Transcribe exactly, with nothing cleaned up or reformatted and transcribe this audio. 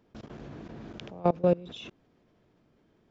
Павлович